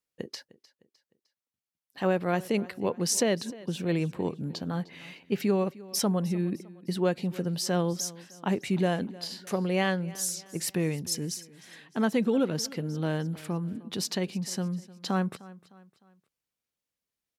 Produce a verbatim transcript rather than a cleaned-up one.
However, I think what was said was really important. And I, if you're someone who is working for themselves, I hope you learnt from Leanne's experiences. And I think all of us can learn from just taking some time.